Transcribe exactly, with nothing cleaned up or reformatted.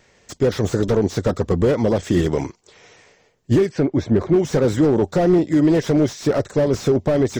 с первым секретарем ЦК КПБ Малафеевым. Ельцин усміхнувся, розвів руками, і у мене чомусь відклалося у пам'яті,